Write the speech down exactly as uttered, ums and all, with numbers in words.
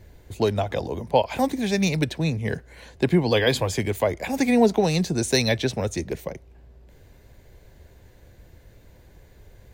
Floyd knock out Logan Paul. I don't think there's any in between here. There are people like, I just want to see a good fight. I don't think anyone's going into this saying, I just want to see a good fight.